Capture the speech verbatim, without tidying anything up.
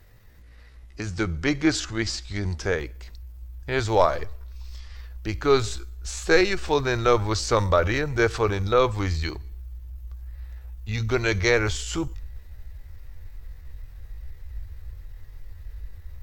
is the biggest risk you can take. Here's why. Because say you fall in love with somebody and they fall in love with you. You're going to get a super